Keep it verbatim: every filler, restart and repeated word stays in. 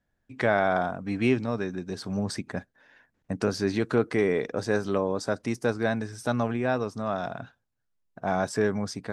vivir, ¿no? De, de, de su música. Entonces yo creo que, o sea, los artistas grandes están obligados, ¿no? A, a hacer música